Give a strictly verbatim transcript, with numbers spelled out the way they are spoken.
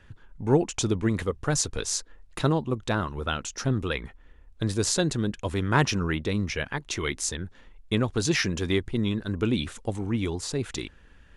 brought to the brink of a precipice, cannot look down without trembling, and the sentiment of imaginary danger actuates him in opposition to the opinion and belief of real safety.